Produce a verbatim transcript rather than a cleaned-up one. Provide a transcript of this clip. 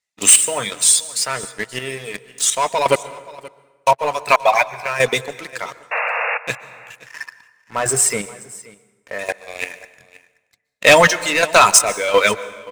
dos sonhos, sabe? Porque só a palavra, só a palavra trabalho já é bem complicado. Mas assim, é, é onde eu queria estar, sabe? É, é o